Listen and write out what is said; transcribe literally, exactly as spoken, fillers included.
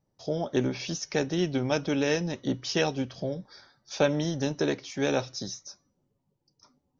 Dutronc est le fils cadet de Madeleine et Pierre Dutronc, famille d'intellectuels artistes.